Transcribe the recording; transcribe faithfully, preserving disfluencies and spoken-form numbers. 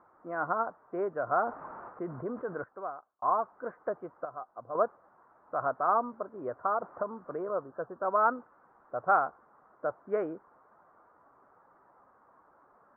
यः तेजः सिद्धिं च दृष्ट्वा आकृष्टचित्तः अभवत् सः तां प्रति यथार्थं प्रेम विकसितवान् तथा तस्यै